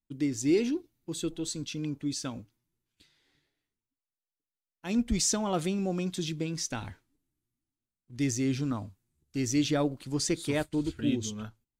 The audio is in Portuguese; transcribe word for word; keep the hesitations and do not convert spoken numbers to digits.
do desejo ou se eu tô sentindo intuição? A intuição, ela vem em momentos de bem-estar. O desejo, não. O desejo é algo que você Sofrido, quer a todo custo. Né?